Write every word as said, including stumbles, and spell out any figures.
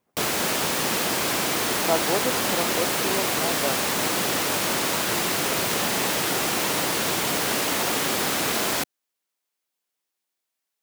Погода в Скоропотково на Даче.